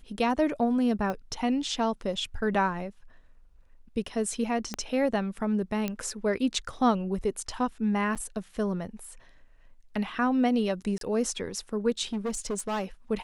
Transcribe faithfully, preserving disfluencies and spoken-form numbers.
He gathered only about ten shellfish per dive, because he had to tear them from the banks where each clung with its tough mass of filaments. And how many of these oysters, for which he risked his life, would